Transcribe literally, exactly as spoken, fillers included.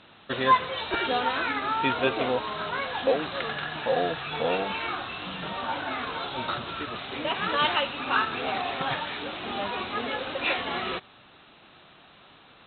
Here. He's visible. Oh, oh, oh. That's not how you talk there.